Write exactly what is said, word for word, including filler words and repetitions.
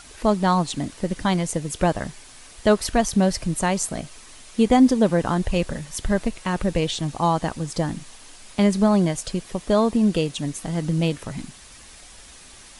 full acknowledgment for the kindness of his brother, though expressed most concisely. He then delivered on paper his perfect approbation of all that was done, and his willingness to fulfill the engagements that had been made for him.